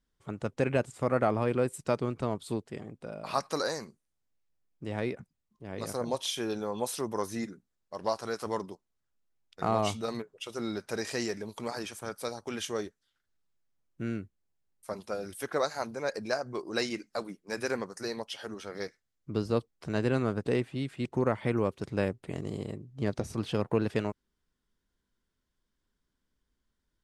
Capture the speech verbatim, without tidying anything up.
فانت بترجع تتفرج على الهايلايتس بتاعته وانت مبسوط يعني انت. حتى الان. دي حقيقة. دي حقيقة مثلا فعلا. ماتش مصر والبرازيل أربعة ثلاثة برضو، الماتش اه. ده من الماتشات التاريخيه اللي ممكن الواحد يشوفها يتصالح كل شويه. امم. فانت الفكره بقى احنا عندنا اللعب قليل قوي، نادرا ما بتلاقي ماتش حلو شغال. بالظبط، نادرا ما بتلاقي فيه في كورة حلوة بتتلعب، يعني دي ما بتحصلش غير كل فين